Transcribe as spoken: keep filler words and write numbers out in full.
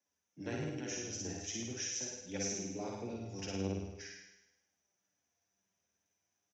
Na něm na železné přínožce jasným plápolem hořela nůž.